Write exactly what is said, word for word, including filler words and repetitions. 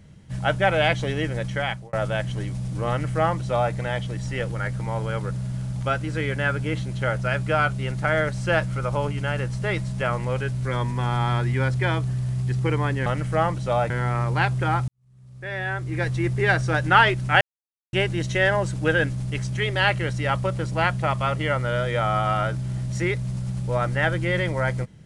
I've got it actually leaving a track where I've actually run from, so I can actually see it when I come all the way over. But these are your navigation charts. I've got the entire set for the whole United States downloaded from uh, the U S Gov. Just put them on your run from, so like your uh, laptop. Bam, you got G P S. So at night, I navigate these channels with an extreme accuracy. I'll put this laptop out here on the uh, seat while I'm navigating, where I can